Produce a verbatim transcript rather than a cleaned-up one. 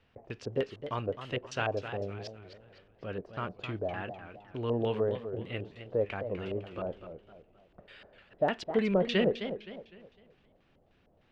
It's a bit on the thick side of things, but it's not too bad. A little over an inch thick, I believe, but that's pretty much it.